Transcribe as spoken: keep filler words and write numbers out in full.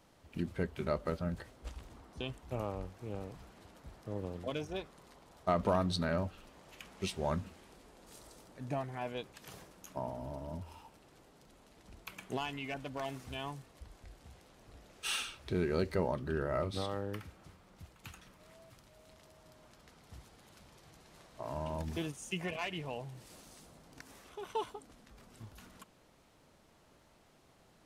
You picked it up, I think. See? Uh, yeah. Hold on. What is it? Uh, bronze nail. Just one. I don't have it. Aww. Line, you got the bronze nail? Did it like go under your house? No. Um. Dude, it's a secret hidey hole.